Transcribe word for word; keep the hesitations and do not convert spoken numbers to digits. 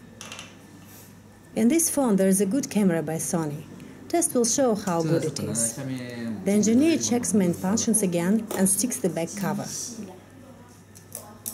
In this phone there is a good camera by Sony. Test will show how good it is. The engineer checks main functions again and sticks the back cover.